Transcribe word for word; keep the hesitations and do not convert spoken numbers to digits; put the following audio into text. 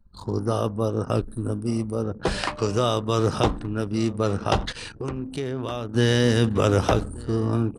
खुदा बरहक नबी बरहक, खुदा बरहक नबी बरहक, उनके वादे बरहक,